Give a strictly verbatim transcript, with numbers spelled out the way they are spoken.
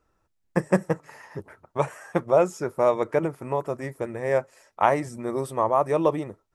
بس فبتكلم في النقطة دي، في ان هي عايز ندوس مع بعض، يلا بينا.